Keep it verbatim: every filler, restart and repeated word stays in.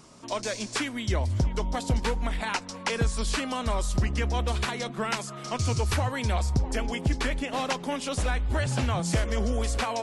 Or the interior, the question broke my heart. It is a shame on us. We give all the higher grounds unto the foreigners. Then we keep taking other countries like prisoners. Tell me who is power.